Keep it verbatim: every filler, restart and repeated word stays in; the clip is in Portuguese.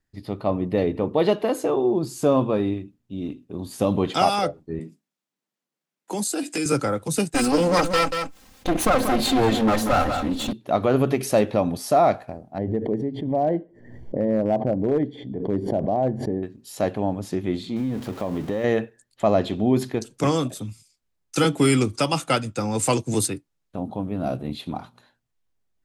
de trocar uma ideia. Então pode até ser o samba aí, e o samba de Ah, pagode aí. com certeza, cara, com certeza. Vamos marcar. O que que você acha da gente ir hoje mais tarde? A gente- Agora eu vou ter que sair pra almoçar, cara. Aí depois a gente vai é, lá pra noite, depois do trabalho, você sai tomar uma cervejinha, trocar uma ideia, falar de música. O que que você Pronto, acha? tranquilo. Tá marcado então. Eu falo com você. Então, combinado, a gente marca.